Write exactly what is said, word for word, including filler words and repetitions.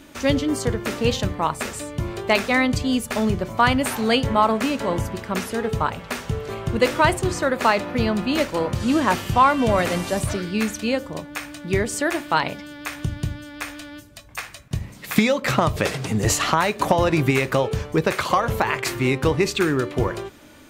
stringent certification process that guarantees only the finest late model vehicles become certified. With a Chrysler Certified Pre-Owned vehicle, you have far more than just a used vehicle. You're certified. Feel confident in this high-quality vehicle with a Carfax Vehicle History Report.